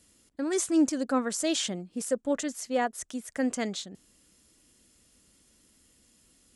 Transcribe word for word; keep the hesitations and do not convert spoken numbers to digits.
In listening to the conversation, he supported Sviatsky's contention.